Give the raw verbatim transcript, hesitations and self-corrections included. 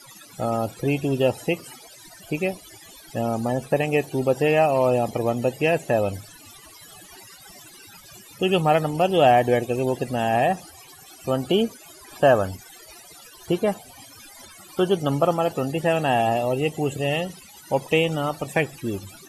Three to जा six, ठीक है, माइनस करेंगे टू बचेगा और यहाँ पर वन बच गया सेवन। तो जो हमारा नंबर जो आया डिवाइड करके वो कितना आया है ट्वेंटी सेवन, ठीक है। तो जो नंबर हमारा ट्वेंटी सेवन आया है और ये पूछ रहे हैं ऑब्टेन अ परफेक्ट क्यूब,